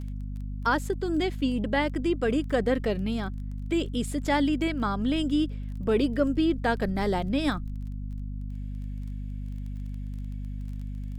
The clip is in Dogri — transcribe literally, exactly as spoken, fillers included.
अस तुं'दे फीडबैक दी बड़ी कदर करने आं ते इस चाल्ली दे मामलें गी बड़ी गंभीरता कन्नै लैन्ने आं।